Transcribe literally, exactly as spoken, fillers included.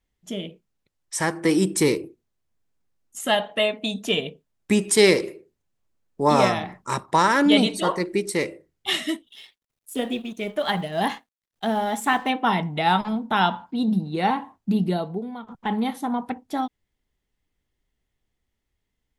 C. Sate ice. Sate pice. Pice. Wah, Iya. apaan nih Jadi tuh sate pice? sate pice itu adalah eh, sate Padang, tapi dia digabung makannya sama pecel.